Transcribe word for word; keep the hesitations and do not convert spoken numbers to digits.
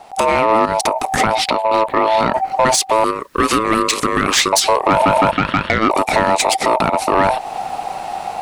The error that the crashed up library must be within range of the Martians' hot weapon, and the carriage was pulled out of the way.